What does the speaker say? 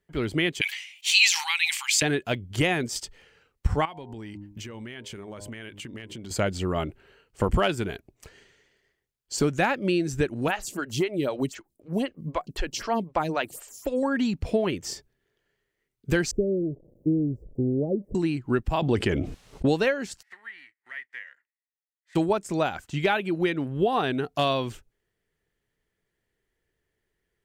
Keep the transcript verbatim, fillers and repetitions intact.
Manchin. He's running for Senate against probably Joe Manchin, unless Manchin decides to run for president. So that means that West Virginia, which went to Trump by like forty points, they're saying is likely Republican. Well, there's three right there. So what's left? You got to win one of